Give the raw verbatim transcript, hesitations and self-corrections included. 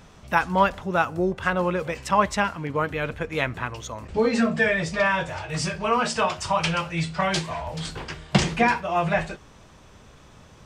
That might pull that wall panel a little bit tighter and we won't be able to put the end panels on. The reason I'm doing this now, Dad, is that when I start tightening up these profiles, the gap that I've left at